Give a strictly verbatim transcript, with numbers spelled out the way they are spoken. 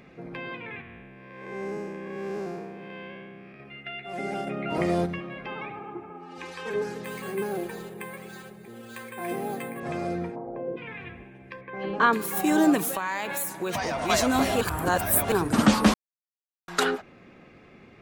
I'm feeling the vibes with original hip hop.